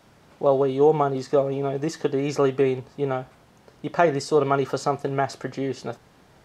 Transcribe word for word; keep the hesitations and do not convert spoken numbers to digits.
well, where your money's going. You know, this could easily be, you know, you pay this sort of money for something mass-produced.